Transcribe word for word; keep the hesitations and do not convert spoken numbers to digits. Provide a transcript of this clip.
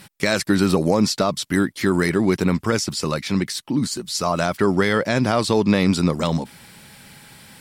Caskers is a one-stop spirit curator with an impressive selection of exclusive, sought-after, rare, and household names in the realm of